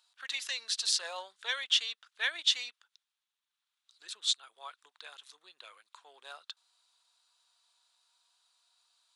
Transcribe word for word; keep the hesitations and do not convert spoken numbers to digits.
Pretty things to sell, very cheap, very cheap. Little Snow White looked out of the window and called out,